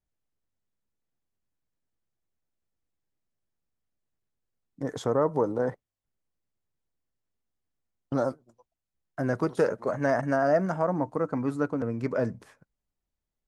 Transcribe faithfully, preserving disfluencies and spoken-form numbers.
إيه، شراب ولا ايه؟ انا انا كنت ك- احنا احنا ايامنا حوار ما الكوره كان بيوز ده كنا بنجيب قلب.